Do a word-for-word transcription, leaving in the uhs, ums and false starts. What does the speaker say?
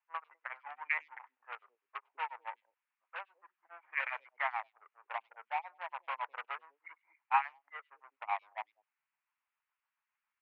non si caso nessuno era di gas della Fredaglia, ma sono presenti anche in Italia.